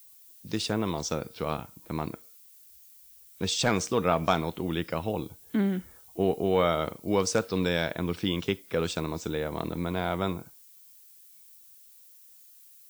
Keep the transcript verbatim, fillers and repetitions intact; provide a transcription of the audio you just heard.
det känner man så, tror jag, när man när känslor drabbar en åt olika håll. Mm. Och, och oavsett om det är endorfinkickar, då känner man sig levande. Men även